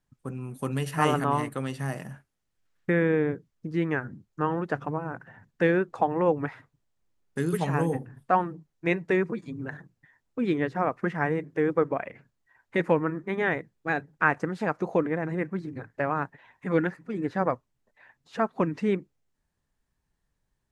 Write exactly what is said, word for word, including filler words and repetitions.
คนคนไม่ใช่ทำยังไงเอาละน้องก็ไม่ใช่อ่ะคือจริงๆอ่ะน้องรู้จักคำว่าตื้อของโลกไหมตื้อผู้ชายเนี่ยของโลกต้องเน้นตื้อผู้หญิงนะผู้หญิงจะชอบแบบผู้ชายที่ตื้อบ่อยๆเหตุผลมันง่ายๆมันอาจจะไม่ใช่กับทุกคนก็ได้นะที่เป็นผู้หญิงอ่ะแต่ว่าเหตุผลนั้นคือผู้หญิงจะชอบแบบชอบคนที่